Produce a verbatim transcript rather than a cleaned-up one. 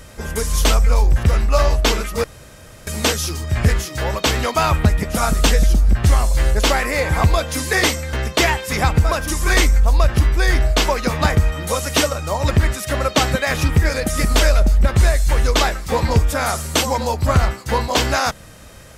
With the snub nose, gun blows, bullets with an issue. Hit you all up in your mouth like you're trying to kiss you. Drama, it's right here. How much you need to get? See how much you bleed, how much you bleed for your life. You was a killer, and all the bitches coming about that ass, you feel it, getting realer. Now beg for your life one more time, one more crime, one more nine.